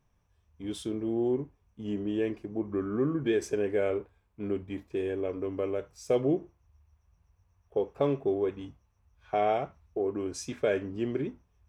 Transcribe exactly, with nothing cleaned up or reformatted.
Youssou Ndour yimi yanki ɓurɗo lollude e Sénégal noddirte lamɗo Mbalak sabu ko kanko waɗi ha oɗo sifa jimri